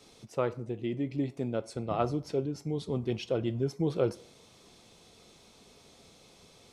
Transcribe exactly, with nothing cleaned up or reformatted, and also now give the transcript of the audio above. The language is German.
bezeichnete lediglich den Nationalsozialismus und den Stalinismus als